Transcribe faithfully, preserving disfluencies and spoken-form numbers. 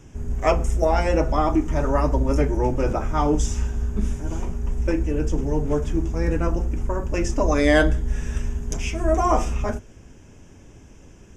I'm flying a bobby pin around the living room in the house, and I'm thinking it's a World War Two plane, and I'm looking for a place to land. Sure enough, I